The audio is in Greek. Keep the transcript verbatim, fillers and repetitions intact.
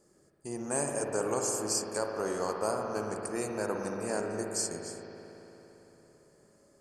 Είναι εντελώς φυσικά προϊόντα με μικρή ημερομηνία λήξης.